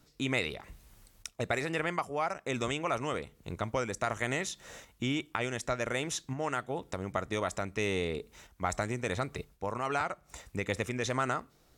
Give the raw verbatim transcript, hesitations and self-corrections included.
y media. El Paris Saint-Germain va a jugar el domingo a las nueve en campo del Stade Rennais y hay un Stade de Reims-Mónaco, también un partido bastante, bastante interesante. Por no hablar de que este fin de semana